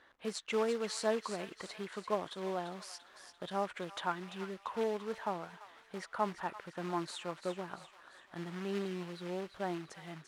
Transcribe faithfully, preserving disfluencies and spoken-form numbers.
His joy was so great that he forgot all else, but after a time he recalled with horror his compact with the monster of the well, and the meaning was all plain to him.